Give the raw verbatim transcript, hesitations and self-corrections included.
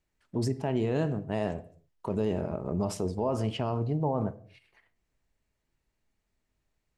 Os italianos, né? Quando a, nossas vozes, a gente chamava de nona.